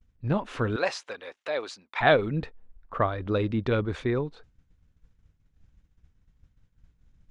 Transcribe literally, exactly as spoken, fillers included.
"Not for less than a thousand pound," cried Lady Durbeyfield.